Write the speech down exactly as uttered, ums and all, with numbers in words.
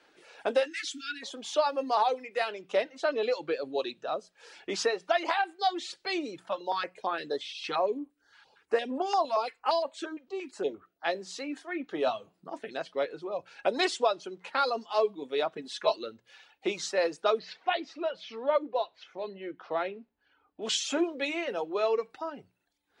And then this one is from Simon Mahoney down in Kent. It's only a little bit of what he does. He says, they have no speed for my kind of show. They're more like R two D two and C three P O. I think that's great as well. And this one's from Callum Ogilvie up in Scotland. He says, those faceless robots from Ukraine will soon be in a world of pain.